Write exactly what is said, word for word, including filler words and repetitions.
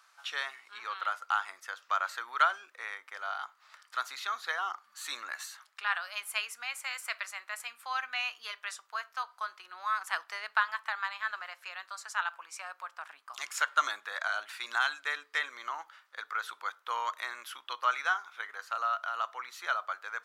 y uh-huh. otras agencias para asegurar eh, que la transición sea seamless. Claro, en seis meses se presenta ese informe y el presupuesto continúa, o sea, ustedes van a estar manejando, me refiero entonces a la Policía de Puerto Rico. Exactamente, al final del término, el presupuesto en su totalidad regresa a la, a la policía, a la parte de